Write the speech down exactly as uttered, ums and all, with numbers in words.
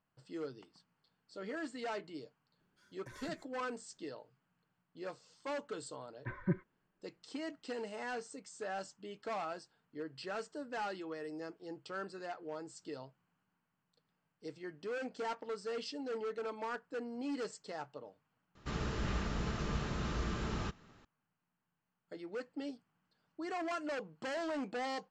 a few of these. So here's the idea. You pick one skill. You focus on it. The kid can have success because you're just evaluating them in terms of that one skill. If you're doing capitalization, then you're going to mark the neatest capital. Are you with me? We don't want no bowling ball